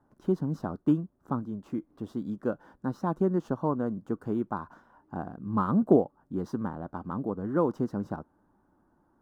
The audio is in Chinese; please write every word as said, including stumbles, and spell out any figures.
切成小丁放进去，这是一个。那夏天的时候呢，你就可以把呃芒果也是买来，把芒果的肉切成小